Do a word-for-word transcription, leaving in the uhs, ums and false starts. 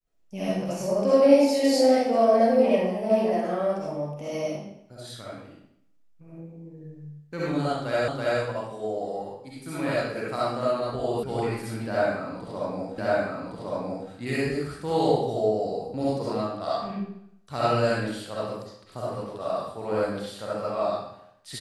いや、やっぱ相当練習しないとあんな風にはなれないんだなと思って。うん。でもなんかやっぱこう、いつもやってる簡単なポーズ、倒立みたいなのとかも、みたいなのとかも入れていくと、こう、もっとなんか、うん。体への効き方とか、心への効き方が